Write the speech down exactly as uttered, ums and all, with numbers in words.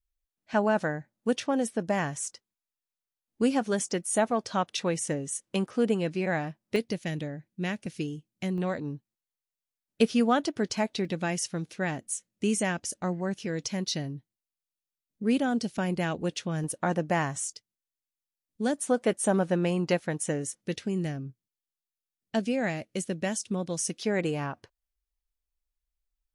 However, which one is the best? We have listed several top choices, including Avira, Bitdefender, McAfee, and Norton. If you want to protect your device from threats, these apps are worth your attention. Read on to find out which ones are the best. Let's look at some of the main differences between them. Avira is the best mobile security app.